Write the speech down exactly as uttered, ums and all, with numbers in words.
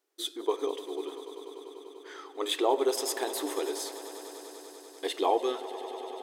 überhört wurde. Und ich glaube, dass das kein Zufall ist. Ich glaube,